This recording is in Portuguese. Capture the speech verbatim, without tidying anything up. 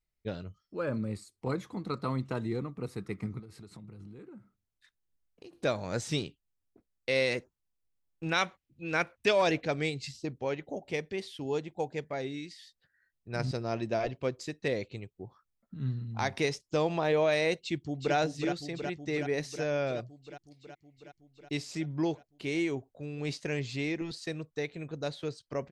Engano. Ué, mas pode contratar um italiano para ser técnico da seleção brasileira? Então, assim, é, na, na teoricamente, você pode, qualquer pessoa de qualquer país, Hum, nacionalidade, pode ser técnico. A hum. questão maior é, tipo, o Brasil sempre teve essa, esse bloqueio com o estrangeiro sendo técnico das suas próprias